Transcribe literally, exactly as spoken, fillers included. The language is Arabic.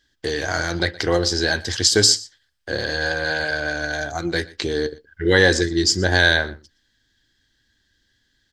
آه، عندك رواية مثلا زي أنتي خريستوس. آه، عندك آه، رواية زي اسمها